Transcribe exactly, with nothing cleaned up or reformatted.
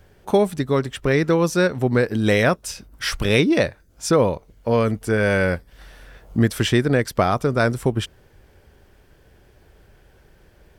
gekauft, die goldige Spraydose, wo man lernt, sprayen. So, und äh, mit verschiedenen Experten und einer davon bist